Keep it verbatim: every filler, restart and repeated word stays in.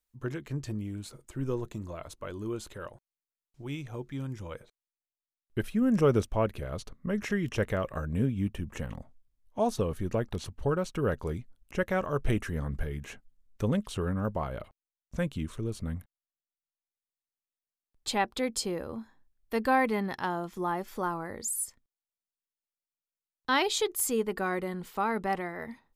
Bridget continues Through the Looking Glass by Lewis Carroll. We hope you enjoy it. If you enjoy this podcast, make sure you check out our new YouTube channel. Also, if you'd like to support us directly, check out our Patreon page. The links are in our bio. Thank you for listening. Chapter two. The Garden of Live Flowers. I should see the garden far better.